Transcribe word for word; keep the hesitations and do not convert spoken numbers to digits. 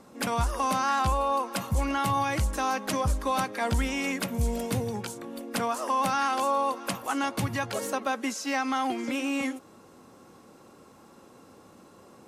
Wao wao unaowaita watu wako wa karibu, wao wao wanakuja kusababishia maumivu.